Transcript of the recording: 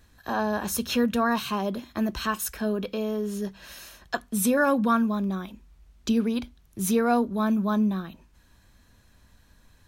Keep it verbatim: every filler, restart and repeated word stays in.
uh, a secure door ahead, and the passcode is uh, zero one one nine. Do you read? zero one one nine.